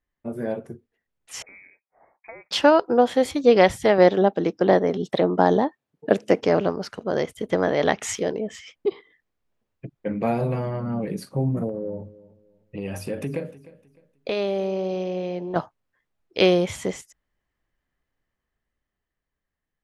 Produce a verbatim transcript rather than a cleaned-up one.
Asearte. De hecho, no sé si llegaste a ver la película del Tren Bala, ahorita que hablamos como de este tema de la acción y así. En bala es como eh, asiática. Eh, no, es este,